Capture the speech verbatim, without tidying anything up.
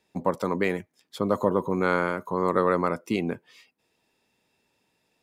comportano bene. Sono d'accordo con, con l'onorevole Maratin.